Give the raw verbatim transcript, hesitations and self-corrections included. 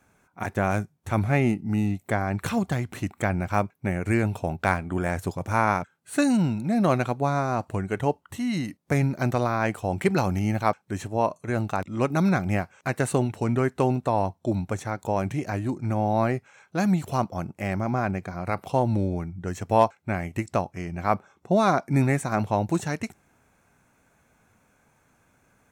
อาจจะทำให้มีการเข้าใจผิดกันนะครับในเรื่องของการดูแลสุขภาพซึ่งแน่นอนนะครับว่าผลกระทบที่เป็นอันตรายของคลิปเหล่านี้นะครับโดยเฉพาะเรื่องการลดน้ำหนักเนี่ยอาจจะส่งผลโดยตรงต่อกลุ่มประชากรที่อายุน้อยและมีความอ่อนแอมากๆในการรับข้อมูลโดยเฉพาะใน TikTok เองนะครับเพราะว่าหนึ่งในสามของผู้ใช้ TikTok